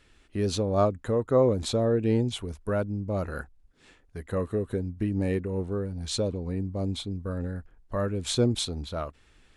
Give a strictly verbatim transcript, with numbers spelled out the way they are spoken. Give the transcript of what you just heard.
He is allowed cocoa and sardines with bread and butter. The cocoa can be made over an acetylene Bunsen burner, part of Simpson's outfit.